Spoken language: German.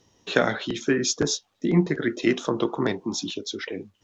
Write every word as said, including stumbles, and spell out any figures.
Archive ist es, die Integrität von Dokumenten sicherzustellen.